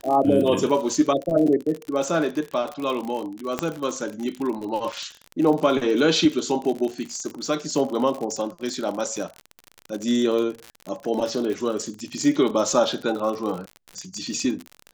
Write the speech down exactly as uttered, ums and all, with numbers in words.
Ah non, euh... non, c'est pas possible. Barça est peut-être partout dans le monde. Barça va s'aligner pour le moment. Ils n'ont pas les... Leurs chiffres sont pas beau fixes. C'est pour ça qu'ils sont vraiment concentrés sur la Masia. C'est-à-dire euh, la formation des joueurs. C'est difficile que le Barça achète un grand joueur. Hein. C'est difficile.